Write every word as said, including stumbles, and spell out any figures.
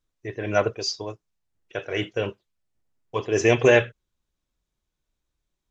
determinada pessoa te atrair tanto. Outro exemplo é